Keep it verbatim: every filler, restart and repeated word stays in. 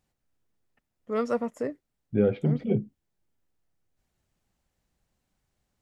Du nimmst einfach C? Ja, ich nehme Okay. C.